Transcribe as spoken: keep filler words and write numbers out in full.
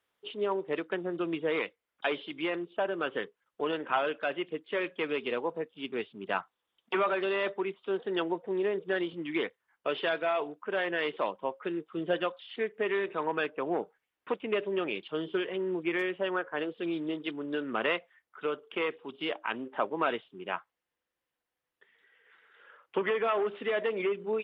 신형 대륙간 탄도미사일 아이씨비엠 사르맛을 오는 가을까지 배치할 계획이라고 밝히기도 했습니다. 이와 관련해 보리스 존슨 영국 총리는 지난 이십육일 러시아가 우크라이나에서 더 큰 군사적 실패를 경험할 경우 푸틴 대통령이 전술 핵무기를 사용할 가능성이 있는지 묻는 말에 그렇게 보지 않다고 말했습니다. 독일과 오스트리아 등 일부